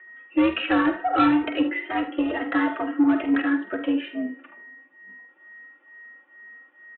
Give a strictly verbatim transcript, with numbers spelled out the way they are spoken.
Rickshaws aren't exactly a type of modern transportation.